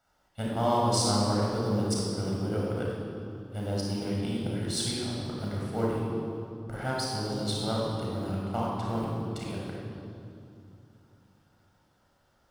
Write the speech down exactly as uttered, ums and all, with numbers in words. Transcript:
And all the somber habiliments of early widowhood, and as neither he nor his sweetheart were under forty, perhaps it was as well that they were not caught toiling together.